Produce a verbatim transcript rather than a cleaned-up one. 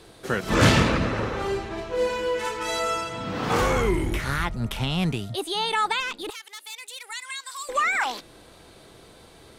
Cotton candy. If you ate all that, you'd have enough energy to run around the whole world.